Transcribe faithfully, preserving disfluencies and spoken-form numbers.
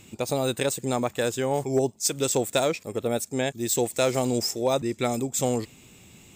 une personne en détresse avec une embarcation ou autre type de sauvetage. Donc automatiquement, des sauvetages en eau froide, des plans d'eau qui sont